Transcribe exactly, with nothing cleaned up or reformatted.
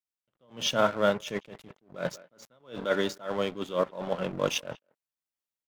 اقدام شهروند شرکتی خوب است، پس نباید برای سرمایه‌گذارها مهم باشد.